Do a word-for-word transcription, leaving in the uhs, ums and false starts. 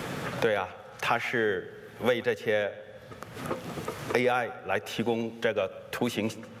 对啊，它是为这些 A I 来提供这个图形